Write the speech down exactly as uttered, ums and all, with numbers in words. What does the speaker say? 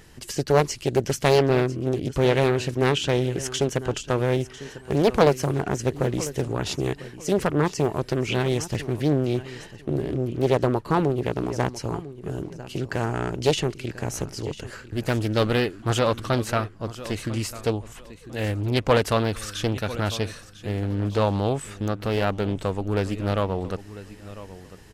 W sytuacji, kiedy dostajemy i pojawiają się w naszej skrzynce pocztowej nie polecone, a zwykłe listy właśnie z informacją o tym, że jesteśmy winni nie wiadomo komu, nie wiadomo za co, kilkadziesiąt, kilkaset złotych. Witam, dzień dobry. Może od końca, od tych listów e, niepoleconych w skrzynkach naszych e, domów, no to ja bym to w ogóle zignorował.